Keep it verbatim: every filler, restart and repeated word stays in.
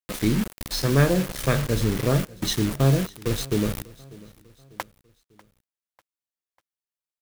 fill, sa mare fa deshonrar i son pare blastomar.